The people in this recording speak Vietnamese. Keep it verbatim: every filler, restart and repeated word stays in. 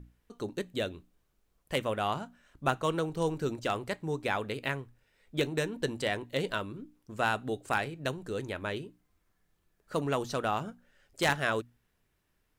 cũng ít dần. Thay vào đó, bà con nông thôn thường chọn cách mua gạo để ăn, dẫn đến tình trạng ế ẩm và buộc phải đóng cửa nhà máy. Không lâu sau đó, cha Hào